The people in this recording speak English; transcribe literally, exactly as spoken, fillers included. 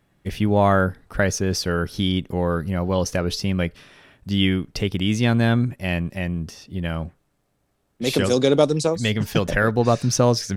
if you are Crisis or Heat or, you know, well-established team, like, do you take it easy on them and, and, you know, make show, them feel good about themselves, make them feel terrible about themselves? Because I'm